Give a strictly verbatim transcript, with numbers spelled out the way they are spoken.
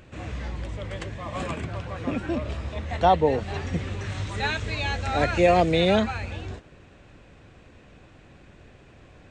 Acabou. Aqui é a minha.